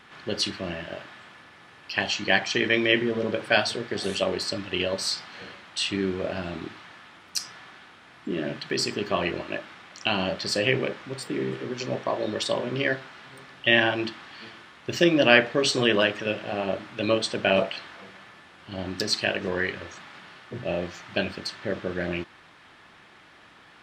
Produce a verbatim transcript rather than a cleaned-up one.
lets you find, uh, catch yak shaving maybe a little bit faster because there's always somebody else to, um, you know, to basically call you on it, uh, to say, hey, what, what's the original problem we're solving here? And the thing that I personally like the, uh, the most about um, this category of, of benefits of pair programming